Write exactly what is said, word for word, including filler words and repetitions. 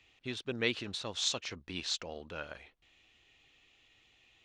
He's been making himself such a beast all day.